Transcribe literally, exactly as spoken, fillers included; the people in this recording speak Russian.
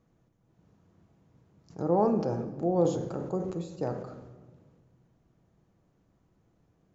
рондо боже какой пустяк